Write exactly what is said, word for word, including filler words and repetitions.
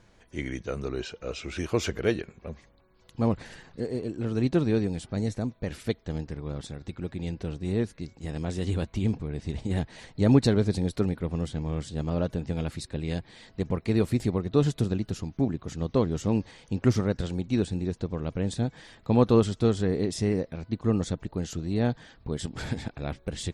y gritándoles a sus hijos se querellen, vamos. Vamos, eh, los delitos de odio en España están perfectamente regulados en el artículo quinientos diez, que y además ya lleva tiempo, es decir, ya, ya muchas veces en estos micrófonos hemos llamado la atención a la Fiscalía de por qué de oficio, porque todos estos delitos son públicos, notorios, son incluso retransmitidos en directo por la prensa, como todos estos, eh, ese artículo no se aplicó en su día, pues a las persecuciones